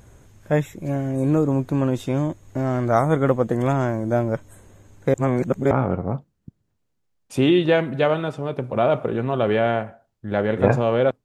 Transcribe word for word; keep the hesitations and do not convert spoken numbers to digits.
Cash இன்னொரு முக்கியமான விஷயம், அந்த ஆதார் கார்டை பார்த்தீங்களா இதாங்க. Ah, ¿verdad? Sí, ya, ya va en la segunda temporada, pero yo no la había, la había alcanzado a ver.